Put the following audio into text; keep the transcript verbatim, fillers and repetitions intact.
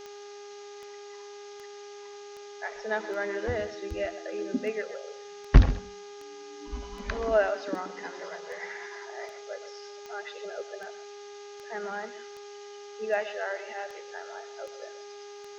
Alright, so now if we run into this, we get an even bigger wave. Oh, that was the wrong time to render. Alright, let's, I'm actually going to open up timeline. You guys should already have your timeline open.